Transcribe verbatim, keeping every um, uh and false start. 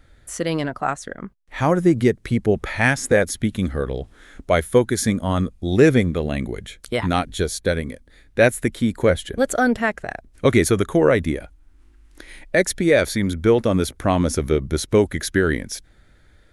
sitting in a classroom. How do they get people past that speaking hurdle by focusing on living the language, yeah. not just studying it? That's the key question. Let's unpack that. Okay, so the core idea. X P F seems built on this promise of a bespoke experience.